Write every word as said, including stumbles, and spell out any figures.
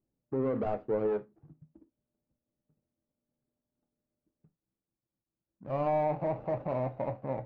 We'll go to basketball here. Oh,